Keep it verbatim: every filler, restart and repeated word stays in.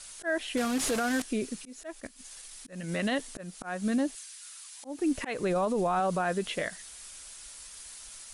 First, she only stood on her feet a few seconds, then a minute, then five minutes, holding tightly all the while by the chair.